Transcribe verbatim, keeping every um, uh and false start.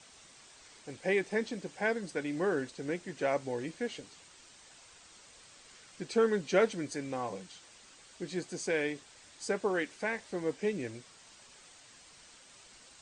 and pay attention to patterns that emerge to make your job more efficient. Determine judgments in knowledge, which is to say, separate fact from opinion